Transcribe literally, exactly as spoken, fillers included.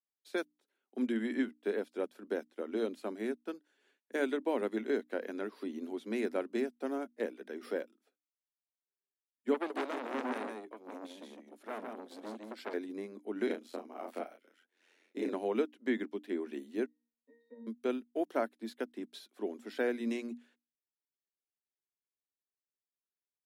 Oavsett om du är ute efter att förbättra lönsamheten eller bara vill öka energin hos medarbetarna eller dig själv. Jag vill dela med dig av min syn på framgångsrik försäljning och lönsamma affärer. Innehållet bygger på teorier och praktiska tips från försäljning,